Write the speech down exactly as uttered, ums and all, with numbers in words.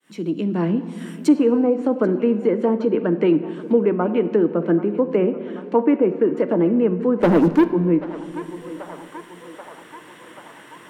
Chủ tịch Yên Bái. Chương trình hôm nay sau phần tin diễn ra trên địa bàn tỉnh, mục điểm báo điện tử và phần tin quốc tế, phóng viên thời sự sẽ phản ánh niềm vui và hạnh phúc của người